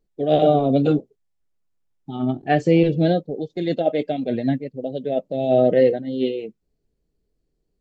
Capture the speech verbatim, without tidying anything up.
थोड़ा मतलब हाँ ऐसे ही उसमें ना, तो उसके लिए तो आप एक काम कर लेना कि थोड़ा सा जो आपका रहेगा ना ये